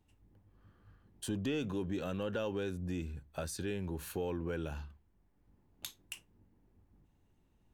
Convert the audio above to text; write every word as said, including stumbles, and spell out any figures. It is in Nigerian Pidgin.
Today go be another wet day as rain go fall wella.